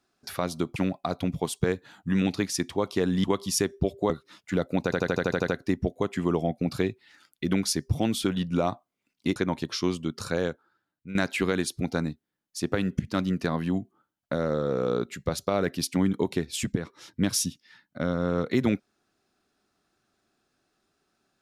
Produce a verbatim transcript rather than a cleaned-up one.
phase de pion à ton prospect, lui montrer que c'est toi qui as le lead, toi qui sais pourquoi tu l'as contacté, pourquoi tu veux le rencontrer. Et donc, c'est prendre ce lead-là et entrer dans quelque chose de très naturel et spontané. C'est pas une putain d'interview. Euh, tu passes pas à la question une. Ok, super, merci. Euh, et donc,